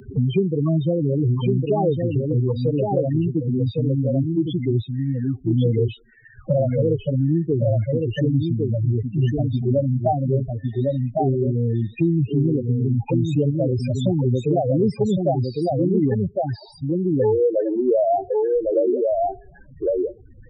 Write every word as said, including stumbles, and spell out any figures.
como siempre más allá de los resultados, de hacerlo claramente, de hacerlo claramente, que decidieron el juicio de los trabajadores permanentes, trabajadores permanentes, la justicia particular en cargo, particular en cargo, sí, sí, lo que tenemos con cierta desazón del otro lado. ¿Cómo estás? ¿Cómo estás? Buen día. Buen día.